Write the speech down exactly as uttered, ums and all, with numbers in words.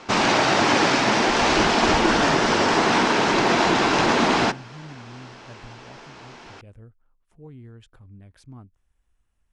Together, four years come next month.